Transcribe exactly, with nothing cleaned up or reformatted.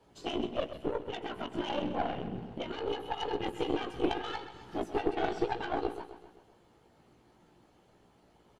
ständig Flugblätter verteilen wollen. Wir haben hier vorne ein bisschen Material, das könnt ihr euch hier bei uns